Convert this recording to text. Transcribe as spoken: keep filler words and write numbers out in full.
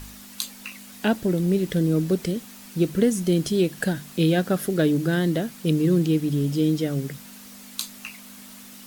Apollo Milton Obote ye pulezidenti yekka eyakafuga Uganda emirundi ebiri egy'enjawulo.